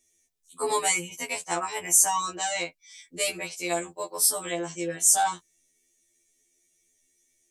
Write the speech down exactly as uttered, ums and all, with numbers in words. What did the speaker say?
Y como me dijiste que estabas en esa onda de, de investigar un poco sobre las diversas